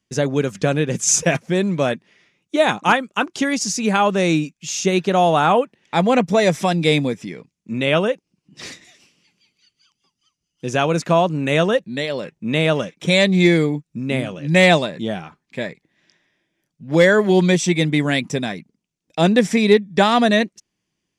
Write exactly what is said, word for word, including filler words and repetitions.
as I would have done it at seven, but yeah, I'm I'm curious to see how they shake it all out. I want to play a fun game with you. Nail it? Is that what it's called? Nail it? Nail it. Nail it. Can you nail it? Nail it. Yeah. Okay. Where will Michigan be ranked tonight? Undefeated, dominant,